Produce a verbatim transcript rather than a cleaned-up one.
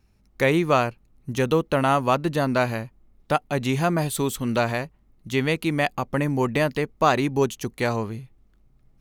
ਕਈ ਵਾਰ ਜਦੋਂ ਤਣਾਅ ਵੱਧ ਜਾਂਦਾ ਹੈ ਤਾਂ ਅਜਿਹਾ ਮਹਿਸੂਸ ਹੁੰਦਾ ਹੈ ਜਿਵੇਂ ਕਿ ਮੈਂ ਆਪਣੇ ਮੋਢਿਆਂ 'ਤੇ ਭਾਰੀ ਬੋਝ ਚੁੱਕਿਆ ਹੋਵੇ।